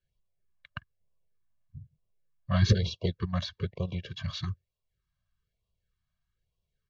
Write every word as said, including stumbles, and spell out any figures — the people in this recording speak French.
Ouais, c'est vrai que ça peut être pas mal, ça peut être pas du tout de faire ça.